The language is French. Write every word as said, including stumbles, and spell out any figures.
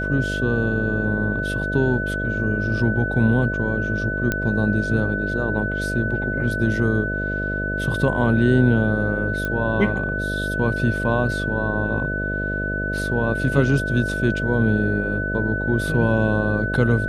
plus, euh, surtout parce que je, je joue beaucoup moins, tu vois, je joue plus pendant des heures et des heures, donc c'est beaucoup plus des jeux, surtout en ligne, euh, Oui, soit, soit FIFA, soit, soit FIFA juste vite fait, tu vois, mais euh, pas beaucoup, mhm. soit Call of